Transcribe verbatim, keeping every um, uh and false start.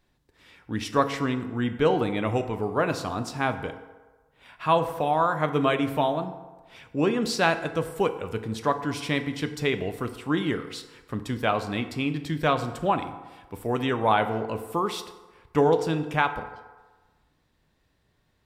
Restructuring, rebuilding in a hope of a renaissance have been. How far have the mighty fallen? Williams sat at the foot of the Constructors' Championship table for three years, from two thousand eighteen to two thousand twenty, before the arrival of First Dorilton Capital.